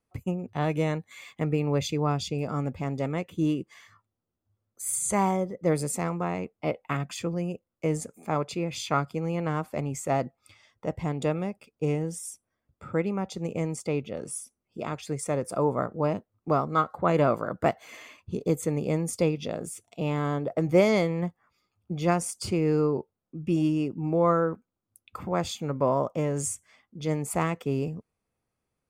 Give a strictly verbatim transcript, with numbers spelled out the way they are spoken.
again and being wishy-washy on the pandemic. He said, there's a soundbite, it actually is Fauci, shockingly enough, and he said, the pandemic is pretty much in the end stages. He actually said it's over. What? Well, not quite over, but he, it's in the end stages. And, and then just to be more questionable is Jen Psaki